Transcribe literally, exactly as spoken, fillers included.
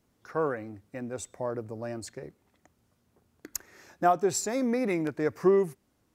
occurring in this part of the landscape. Now, at this same meeting that they approved